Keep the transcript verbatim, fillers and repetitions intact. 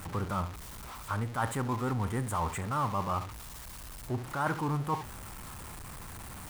वापरतां आनी ताचे बगर म्हजें जावचें ना बाबा. उपकार करून तो